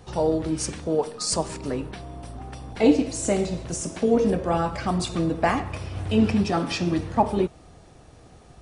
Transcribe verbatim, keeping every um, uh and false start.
Hold and support softly. eighty percent of the support in a bra comes from the back in conjunction with properly